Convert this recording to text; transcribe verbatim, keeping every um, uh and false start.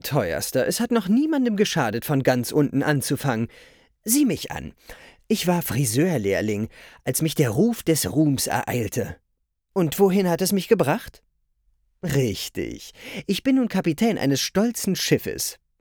Teuerster, es hat noch niemandem geschadet, von ganz unten anzufangen. Sieh mich an. Ich war Friseurlehrling, als mich der Ruf des Ruhms ereilte. Und wohin hat es mich gebracht? Richtig. Ich bin nun Kapitän eines stolzen Schiffes.